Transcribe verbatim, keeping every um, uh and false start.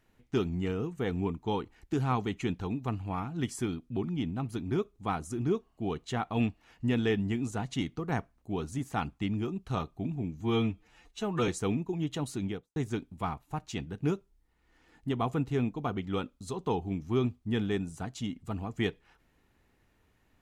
tưởng nhớ về nguồn cội, tự hào về truyền thống văn hóa, lịch sử bốn nghìn năm dựng nước và giữ nước của cha ông, nhân lên những giá trị tốt đẹp của di sản tín ngưỡng thờ cúng hùng vương trong đời sống cũng như trong sự nghiệp xây dựng và phát triển đất nước. Nhà báo Vân Thiêng có bài bình luận Giỗ tổ Hùng Vương nhân lên giá trị văn hóa Việt.